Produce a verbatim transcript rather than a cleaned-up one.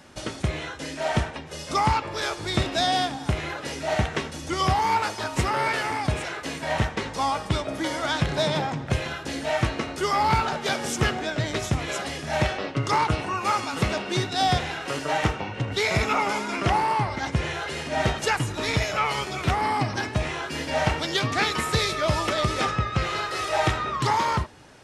God will be there through all of your trials. God will be right there through all of your tribulations. God promised to be there. Lean on the Lord. Just lean on the Lord when you can't see your way. God